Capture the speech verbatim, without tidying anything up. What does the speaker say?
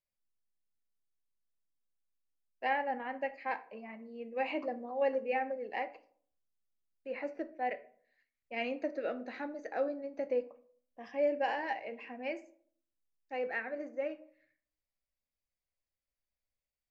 فعلا عندك حق، يعني الواحد لما هو اللي بيعمل الاكل بيحس بفرق. يعني انت بتبقى متحمس قوي ان انت تاكل. تخيل بقى الحماس هيبقى عامل ازاي.